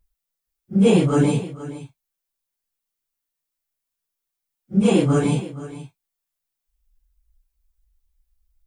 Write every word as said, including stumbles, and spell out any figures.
Debole. Debole.